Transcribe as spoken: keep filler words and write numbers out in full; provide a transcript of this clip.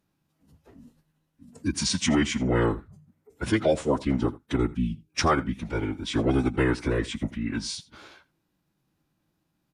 it's a situation where I think all four teams are going to be trying to be competitive this year. Whether the Bears can actually compete is